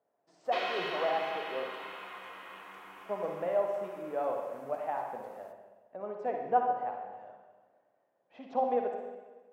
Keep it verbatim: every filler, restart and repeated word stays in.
sexually harassed at work from a male C E O and what happened to him. And let me tell you, nothing happened to him. She told me of a